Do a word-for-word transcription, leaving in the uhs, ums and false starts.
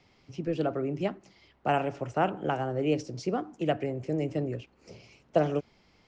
municipios de la provincia para reforzar la ganadería extensiva y la prevención de incendios. Tras los